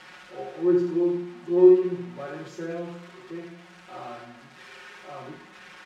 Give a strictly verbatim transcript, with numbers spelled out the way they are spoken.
always go, going by themselves, okay? Uh, uh,